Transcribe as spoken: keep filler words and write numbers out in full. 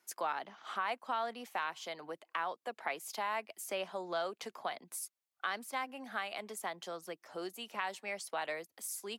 Squad, high quality fashion without the price tag. Say hello to Quince. I'm snagging high-end essentials like cozy cashmere sweaters, sleek